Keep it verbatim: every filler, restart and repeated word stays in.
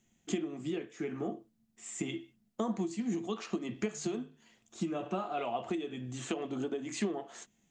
laquelle on vit actuellement, c'est impossible. Je crois que je connais personne qui n'a pas... Alors après, il y a des différents degrés d'addiction, hein,